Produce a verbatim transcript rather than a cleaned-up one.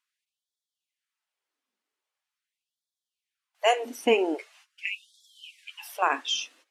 Then the thing came in a flash.